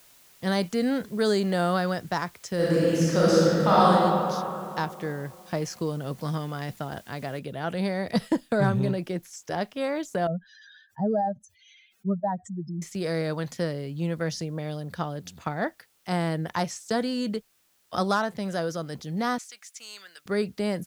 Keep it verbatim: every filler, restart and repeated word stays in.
And I didn't really know I went back to the East Coast for college after high school in Oklahoma. I thought, "I gotta get out of here or I'm Mhm. gonna get stuck here." So, I left, went back to the DC area, went to University of Maryland, College Park, and I studied a lotta things. I was on the gymnastics team and the break dance